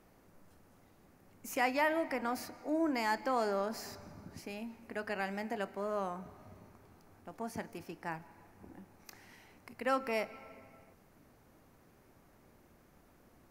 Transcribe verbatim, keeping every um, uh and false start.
Si hay algo que nos une a todos, ¿sí? Creo que realmente lo puedo, lo puedo certificar. Creo que